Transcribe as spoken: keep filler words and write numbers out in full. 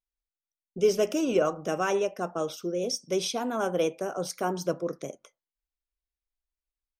Des d'aquell lloc davalla cap al sud-est deixant a la dreta els Camps de Portet.